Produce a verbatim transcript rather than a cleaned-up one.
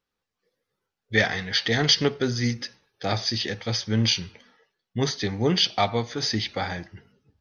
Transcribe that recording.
Wer eine Sternschnuppe sieht, darf sich etwas wünschen, muss den Wunsch aber für sich behalten.